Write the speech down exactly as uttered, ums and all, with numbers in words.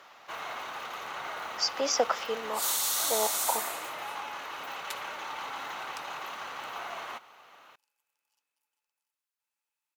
список фильмов окко.